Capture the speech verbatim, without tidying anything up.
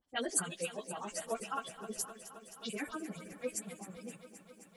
Now this time, table is not for the object of the She's there on the raising it on the